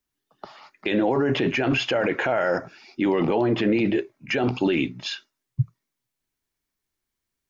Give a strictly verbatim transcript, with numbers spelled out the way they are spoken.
In order to jump-start a car, you are going to need jump leads.